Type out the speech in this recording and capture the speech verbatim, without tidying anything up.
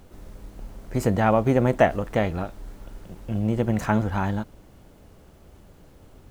พี่สัญญาว่าพี่จะไม่แตะรถแกอีกแล้วนี่จะเป็นครั้งสุดท้ายแล้ว